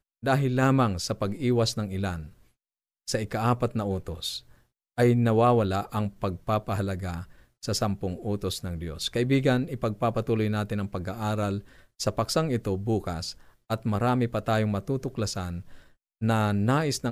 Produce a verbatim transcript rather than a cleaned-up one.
dahil lamang sa pag-iwas ng ilan sa ikaapat na utos, ay nawawala ang pagpapahalaga sa sampung utos ng Diyos. Kaibigan, ipagpapatuloy natin ang pag-aaral sa paksang ito bukas at marami pa tayong matutuklasan na nais ng